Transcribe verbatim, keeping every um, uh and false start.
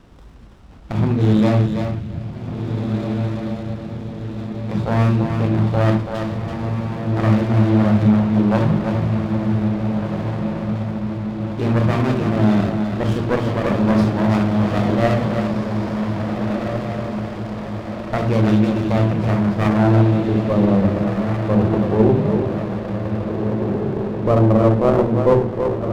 Alhamdulillah, ikhwan dan akhwat rahimani wa rahimakumullah. Yang pertama kita bersyukur kepada Allah Subhanahu wa taala. Pagi hari ini kita bersama-sama berkumpul bermeraba untuk